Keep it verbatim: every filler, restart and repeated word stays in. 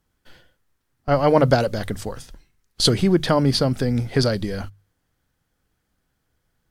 I, I want to bat it back and forth. So he would tell me something, his idea.